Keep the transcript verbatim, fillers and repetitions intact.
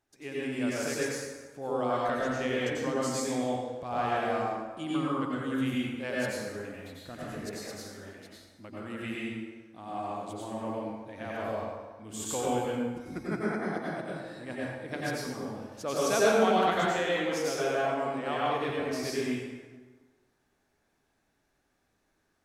in the uh, sixth for uh, Country Day, a drug single by uh, Emer McGreevy. They had some great names. Country Day has some great names. McGreevy uh, was one of them. They have uh, Muscovin. they, got, they got some cool. So, so seven one Country Day was uh, that one. They outdid Italy City.